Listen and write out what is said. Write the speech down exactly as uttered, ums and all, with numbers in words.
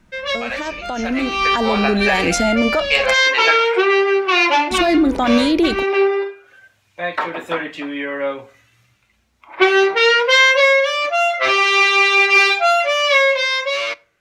เออถ้าตอนนี้มึงอารมณ์รุนแรงใช่ไหมมึงก็ช่วยมึงตอนนี้ดิ Back to the thirty-two euro